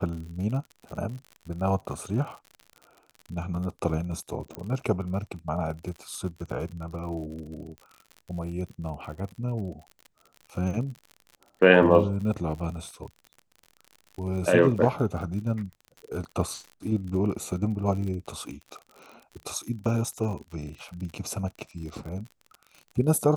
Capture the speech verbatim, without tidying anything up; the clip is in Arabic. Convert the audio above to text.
المينا، تمام، بناخد تصريح ان احنا نطلع نصطاد ونركب المركب معانا عدة الصيد بتاعتنا بقى و... وميتنا وحاجاتنا و... فاهم، فاهم قصدي. ونطلع بقى نصطاد. وصيد ايوه فاهم. البحر تحديدا التصقيط، بيقول الصيادين بيقولوا عليه تصقيط. التصقيط بقى يا اسطى بي- بيجيب سمك كتير، فاهم. في ناس تعرف